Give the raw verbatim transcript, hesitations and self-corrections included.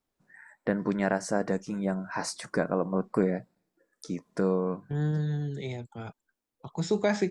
dan punya rasa daging yang khas juga kalau menurutku ya. Gitu. Hmm, iya Kak. Aku suka sih